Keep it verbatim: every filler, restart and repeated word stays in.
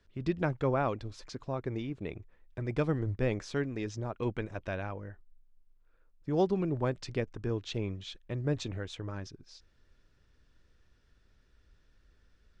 He did not go out until six o'clock in the evening, and the government bank certainly is not open at that hour. The old woman went to get the bill changed and mentioned her surmises.